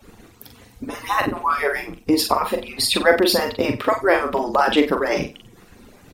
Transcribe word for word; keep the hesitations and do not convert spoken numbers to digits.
Manhattan wiring is often used to represent a programmable logic array.